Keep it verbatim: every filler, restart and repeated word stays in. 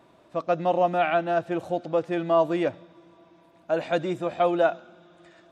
فقد مر معنا في الخطبة الماضية الحديث حول